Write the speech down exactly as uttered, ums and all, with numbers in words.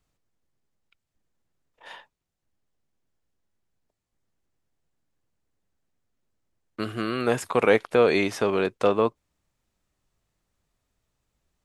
Ujú, es correcto y sobre todo